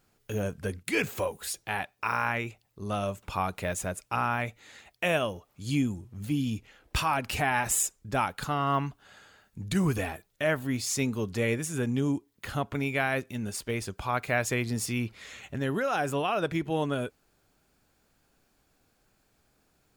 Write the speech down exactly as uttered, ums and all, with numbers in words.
uh, the good folks at I Love Podcasts. That's I L U V podcasts dot com. Do that every single day. This is a new company, guys, in the space of podcast agency, and they realize a lot of the people in the